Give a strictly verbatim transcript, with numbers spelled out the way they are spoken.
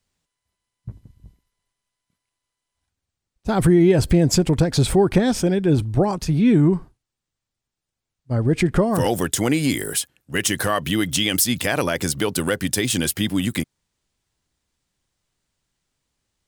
Time for your E S P N Central Texas forecast, and it is brought to you by Richard Carr. For over twenty years, Richard Carr Buick G M C Cadillac has built a reputation as people you can